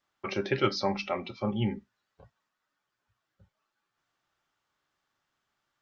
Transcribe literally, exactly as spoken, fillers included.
Der deutsche Titelsong stammte von ihm.